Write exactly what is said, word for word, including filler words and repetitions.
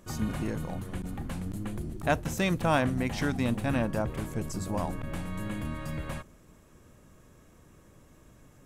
in the vehicle. At the same time, make sure the antenna adapter fits as well.